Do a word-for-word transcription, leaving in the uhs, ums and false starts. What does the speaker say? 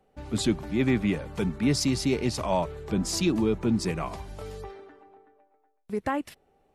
Besoek w w w punt b c c s a punt co punt z a.